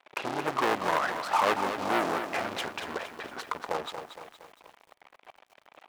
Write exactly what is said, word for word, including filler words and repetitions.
Community Gold Mines Hardwood knew what answer to make to this proposal.